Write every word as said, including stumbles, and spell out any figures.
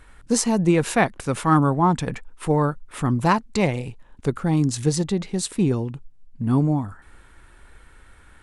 This had the effect the farmer wanted, for from that day the cranes visited his field no more.